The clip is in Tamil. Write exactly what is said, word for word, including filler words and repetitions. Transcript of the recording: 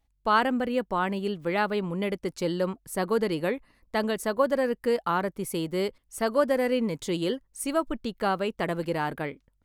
பாரம்பரிய பாணியில் விழாவை முன்னெடுத்துச் செல்லும் சகோதரிகள் தங்கள் சகோதரருக்கு ஆரத்தி செய்து, சகோதரரின் நெற்றியில் சிவப்பு டிக்காவை தடவுகிறார்கள்.